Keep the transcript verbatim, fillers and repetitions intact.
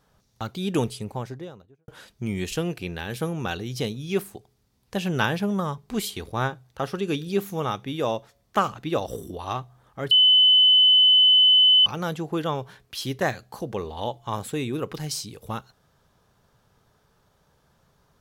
啊，第一种情况是这样的，就是女生给男生买了一件衣服，但是男生呢不喜欢，他说这个衣服呢比较大，比较滑，而且滑呢就会让皮带扣不牢啊，所以有点不太喜欢。